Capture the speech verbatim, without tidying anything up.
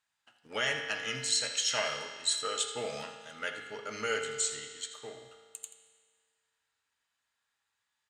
When an intersex child is first born, a medical emergency is called.